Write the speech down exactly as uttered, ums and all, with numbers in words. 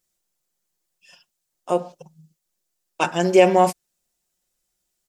Ok. Ma andiamo a